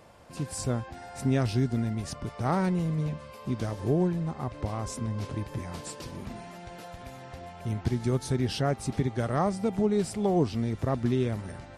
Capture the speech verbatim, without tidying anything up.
с неожиданными испытаниями и довольно опасными препятствиями. Им придется решать теперь гораздо более сложные проблемы,